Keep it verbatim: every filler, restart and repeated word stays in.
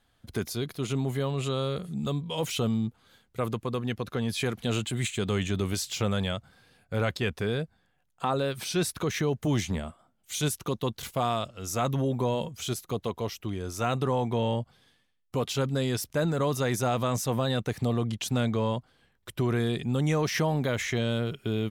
Skeptycy, którzy mówią, że no owszem, prawdopodobnie pod koniec sierpnia rzeczywiście dojdzie do wystrzelenia rakiety, ale wszystko się opóźnia. Wszystko to trwa za długo, wszystko to kosztuje za drogo. Potrzebny jest ten rodzaj zaawansowania technologicznego, który no nie osiąga się